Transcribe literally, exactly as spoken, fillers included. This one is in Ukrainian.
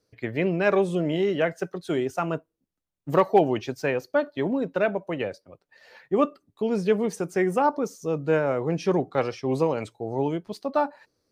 він не розуміє, як це працює. І саме враховуючи цей аспект, йому і треба пояснювати. І от коли з'явився цей запис, де Гончарук каже, що у Зеленського в голові пустота,